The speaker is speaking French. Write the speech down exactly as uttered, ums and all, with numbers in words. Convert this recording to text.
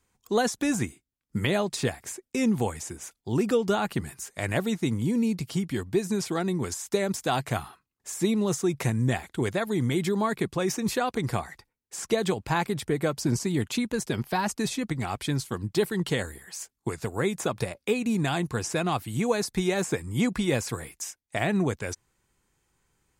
less busy. Mail checks, invoices, legal documents, and everything you need to keep your business running with Stamps dot com. Seamlessly connect with every major marketplace and shopping cart. Schedule package pickups and see your cheapest and fastest shipping options from different carriers, with rates up to eighty-nine percent off U S P S and U P S rates. And with the